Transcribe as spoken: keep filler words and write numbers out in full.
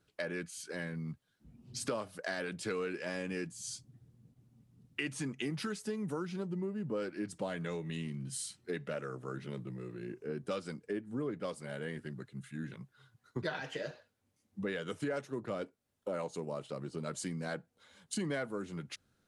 edits and stuff added to it, and it's it's an interesting version of the movie, but it's by no means a better version of the movie. It doesn't it really doesn't add anything but confusion. Gotcha. But yeah, the theatrical cut I also watched, obviously, and I've seen that seen that version of